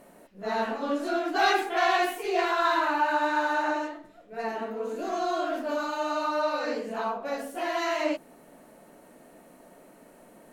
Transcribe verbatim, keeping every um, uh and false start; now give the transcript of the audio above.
Vamos os dois passear, vamos os dois ao passeio.